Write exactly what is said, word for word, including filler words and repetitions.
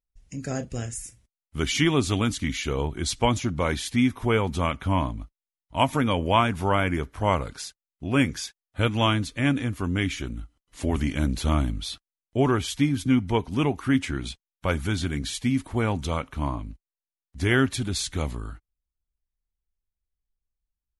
And God bless. The Sheila Zilinsky Show is sponsored by Steve Quayle dot com, offering a wide variety of products, links, headlines, and information for the end times. Order Steve's new book, Little Creatures, by visiting Steve Quayle dot com. Dare to discover.